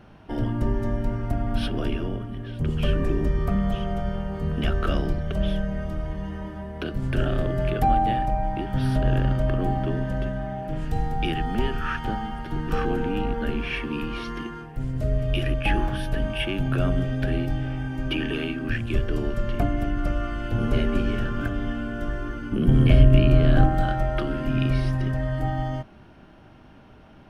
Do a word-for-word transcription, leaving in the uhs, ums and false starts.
Svajones, tos liūdnos, nekaltos, tad traukia mane ir save apraudoti, ir mirštant žolyną išvysti, ir džiūstančiai gamtai tyliai užgiedoti. Ne vieną, ne vieną tu vysti.